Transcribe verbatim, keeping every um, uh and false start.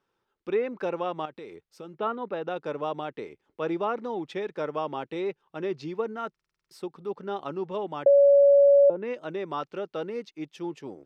પ્રેમ કરવા માટે, સંતાનો પેદા કરવા માટે, પરિવારનો ઉછેર કરવા માટે અને જીવનના સુખ દુઃખના અનુભવ માટે તને અને માત્ર તને જ ઇચ્છું છું.